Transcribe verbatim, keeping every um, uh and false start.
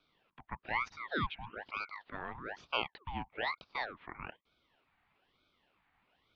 The proposed arrangement with Lady Vaughan was thought to be a great thing for her.